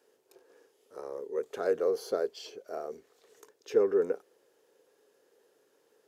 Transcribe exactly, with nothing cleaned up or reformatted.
uh, with titles such um, Children